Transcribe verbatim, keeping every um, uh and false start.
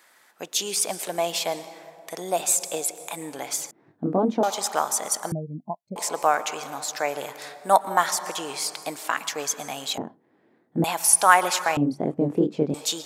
Reduce inflammation. The list is endless. And Bond-Sciartus glasses are made in optics laboratories in Australia, not mass-produced in factories in Asia. And they have stylish frames that have been featured in G